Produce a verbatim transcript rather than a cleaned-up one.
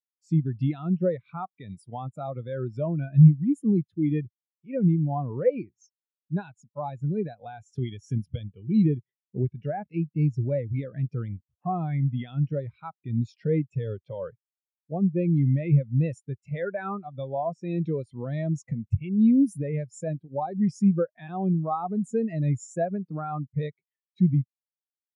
Receiver DeAndre Hopkins wants out of Arizona, and he recently tweeted he don't even want a raise. Not surprisingly, that last tweet has since been deleted, but with the draft eight days away, we are entering prime DeAndre Hopkins trade territory. One thing you may have missed, the teardown of the Los Angeles Rams continues. They have sent wide receiver Allen Robinson and a seventh round pick to the